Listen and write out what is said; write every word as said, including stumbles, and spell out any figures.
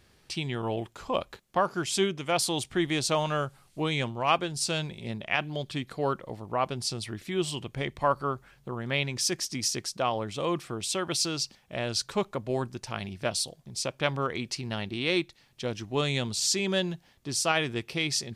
eighteen-year-old cook. Parker sued the vessel's previous owner, William Robinson, in Admiralty Court over Robinson's refusal to pay Parker the remaining sixty-six dollars owed for his services as cook aboard the tiny vessel. In September eighteen ninety-eight, Judge William Seaman decided the case in